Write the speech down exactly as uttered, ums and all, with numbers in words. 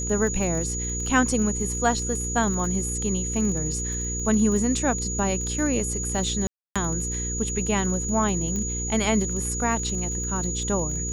the repairs, counting with his fleshless thumb on his skinny fingers, when he was interrupted by a curious succession of sounds which began with whining and ended with scratching at the cottage door.